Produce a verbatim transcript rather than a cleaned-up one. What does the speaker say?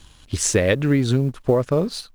"He said," resumed Porthos,